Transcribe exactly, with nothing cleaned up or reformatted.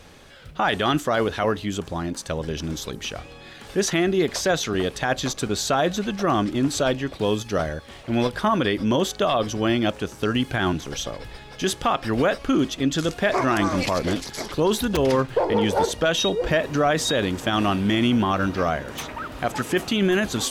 Hi, Don Fry with Howard Hughes Appliance Television and Sleep Shop. This handy accessory attaches to the sides of the drum inside your clothes dryer and will accommodate most dogs weighing up to thirty pounds or so. Just pop your wet pooch into the pet drying compartment, close the door, and use the special pet dry setting found on many modern dryers. After fifteen minutes of